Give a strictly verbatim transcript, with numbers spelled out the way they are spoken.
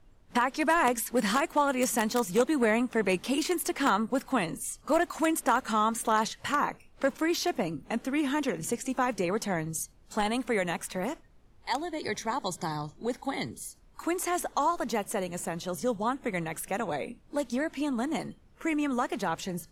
Pack your bags with high-quality essentials you'll be wearing for vacations to come with Quince. Go to quince.com slash pack for free shipping and three sixty-five day returns. Planning for your next trip? Elevate your travel style with Quince. Quince has all the jet-setting essentials you'll want for your next getaway, like European linen, premium luggage options,